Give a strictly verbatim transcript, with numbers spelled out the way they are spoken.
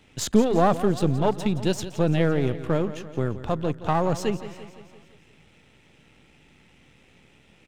The school offers a multidisciplinary approach where public policy